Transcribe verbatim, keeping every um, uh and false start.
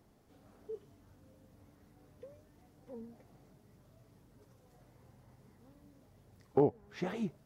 Oh, chérie!